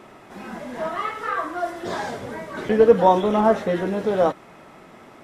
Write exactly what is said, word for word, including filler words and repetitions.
যাতে বন্ধ না হয় সেই জন্য তো